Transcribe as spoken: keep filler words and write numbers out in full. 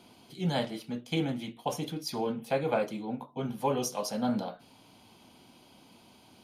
die inhaltlich mit Themen wie Prostitution, Vergewaltigung und Wollust auseinander.